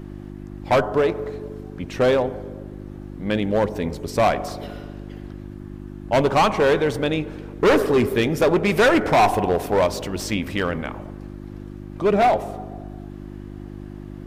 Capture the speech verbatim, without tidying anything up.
heartbreak, betrayal, many more things besides. On the contrary, there's many earthly things that would be very profitable for us to receive here and now. Good health,